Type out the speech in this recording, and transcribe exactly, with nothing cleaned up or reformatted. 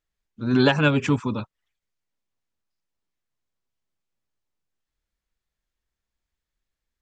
اللي احنا بنشوفه ده.